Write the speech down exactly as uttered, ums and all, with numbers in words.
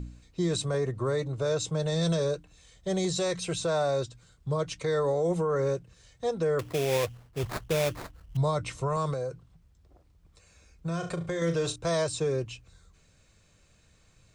He has made a great investment in it, and he's exercised much care over it, and therefore expect much from it. Now compare this passage